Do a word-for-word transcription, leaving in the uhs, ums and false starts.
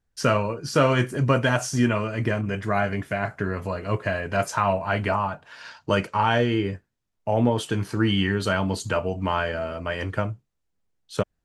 So so it's but that's, you know, again the driving factor of like, okay, that's how I got like I almost in three years I almost doubled my uh my income. So